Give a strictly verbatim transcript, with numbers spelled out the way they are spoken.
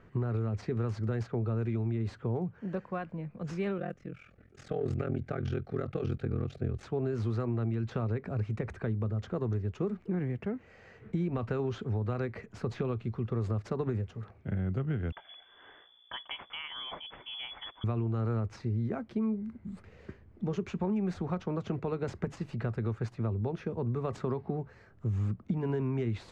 narrację wraz z Gdańską Galerią Miejską. Dokładnie, od wielu lat już. Są z nami także kuratorzy tegorocznej odsłony. Zuzanna Mielczarek, architektka i badaczka. Dobry wieczór. Dobry wieczór. I Mateusz Włodarek, socjolog i kulturoznawca. Dobry wieczór. E, dobry wieczór. Walu narracji. Jakim... Może przypomnijmy słuchaczom, na czym polega specyfika tego festiwalu, bo on się odbywa co roku w innym miejscu.